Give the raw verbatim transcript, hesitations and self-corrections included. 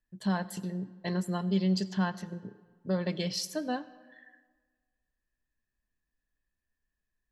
Tatilin en azından birinci tatilim böyle geçti de.